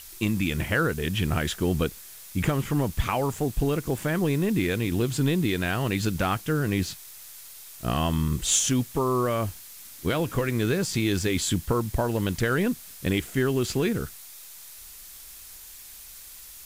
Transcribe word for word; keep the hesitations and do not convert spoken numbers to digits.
Indian heritage in high school, but he comes from a powerful political family in India, and he lives in India now, and he's a doctor, and he's um, super, uh, well, according to this, he is a superb parliamentarian and a fearless leader.